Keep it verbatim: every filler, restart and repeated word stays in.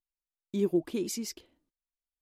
Irokesisk